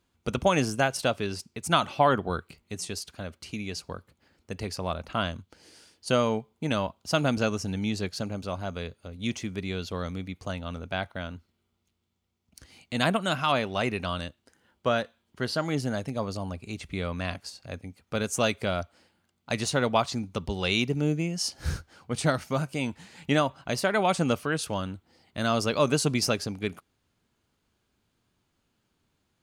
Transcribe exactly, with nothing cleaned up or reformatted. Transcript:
But the point is, is that stuff is, it's not hard work. It's just kind of tedious work that takes a lot of time. So, you know, sometimes I listen to music. Sometimes I'll have a, a YouTube videos or a movie playing on in the background. And I don't know how I lighted on it, but for some reason, I think I was on like H B O Max, I think. But it's like, uh, I just started watching the Blade movies, which are fucking, you know, I started watching the first one and I was like, oh, this will be like some good